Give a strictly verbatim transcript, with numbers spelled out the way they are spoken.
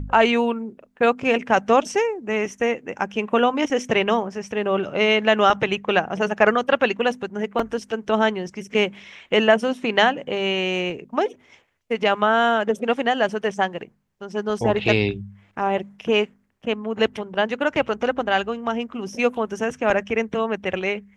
Hay un, creo que el catorce de este, de- aquí en Colombia se estrenó, se estrenó eh, la nueva película. O sea, sacaron otra película después no sé cuántos tantos años, que es que el Lazos Final, eh, ¿cómo es? Se llama Destino Final, Lazos de Sangre. Entonces no sé Ok, ahorita, a ver qué, qué mood le pondrán. Yo creo que de pronto le pondrán algo más inclusivo, como tú sabes que ahora quieren todo meterle